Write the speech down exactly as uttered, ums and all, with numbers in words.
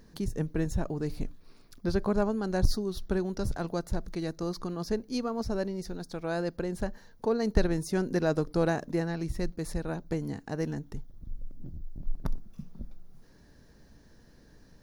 X en Prensa U D G. Les recordamos mandar sus preguntas al WhatsApp que ya todos conocen y vamos a dar inicio a nuestra rueda de prensa con la intervención de la doctora Diana Lisset Becerra Peña. Adelante.